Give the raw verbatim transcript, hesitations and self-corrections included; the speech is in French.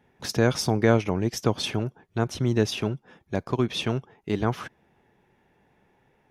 gangsters s'engagent dans l'extorsion, l'intimidation, la corruption et l'influence.